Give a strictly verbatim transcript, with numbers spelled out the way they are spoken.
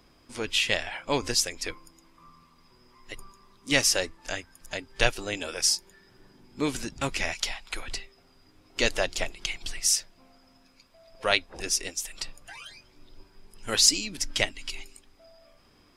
a chair. Oh, this thing too. I, yes, I, I, I definitely know this. Move the... Okay, I can. Good. Get that candy cane, please. Right this instant. Received candy cane.